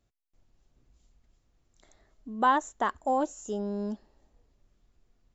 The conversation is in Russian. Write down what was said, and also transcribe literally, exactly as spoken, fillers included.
баста осень